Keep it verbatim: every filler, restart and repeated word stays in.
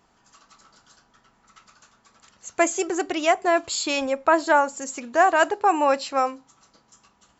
спасибо за приятное общение пожалуйста всегда рада помочь вам